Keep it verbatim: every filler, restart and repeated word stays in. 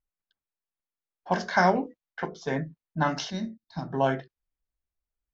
Porthcawl, twpsyn, Nantlle, tabloid.